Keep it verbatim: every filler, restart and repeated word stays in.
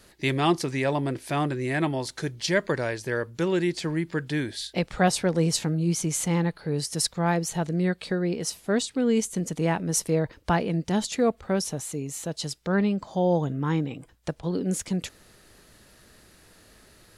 The amounts of the element found in the animals could jeopardize their ability to reproduce. A press release from U C Santa Cruz describes how the mercury is first released into the atmosphere by industrial processes such as burning coal and mining. The pollutants can